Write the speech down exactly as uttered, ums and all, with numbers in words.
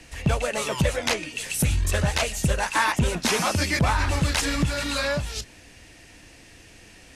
No, it ain't no carry me. C to the H to the I N G. I think it need to move it to the left.